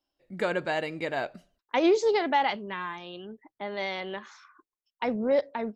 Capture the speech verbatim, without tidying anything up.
go to bed and get up? I usually go to bed at nine, and then I re- I